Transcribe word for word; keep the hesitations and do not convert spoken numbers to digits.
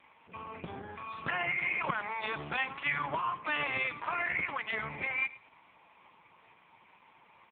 Stay when you think you want me. Play when you need.